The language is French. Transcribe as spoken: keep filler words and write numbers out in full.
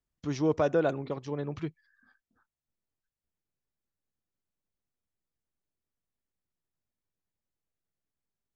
peut jouer au paddle à longueur de journée non plus.